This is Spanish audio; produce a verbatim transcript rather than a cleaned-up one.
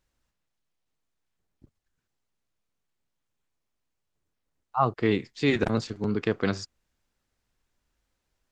Ah, ok. Sí, dame un segundo que apenas...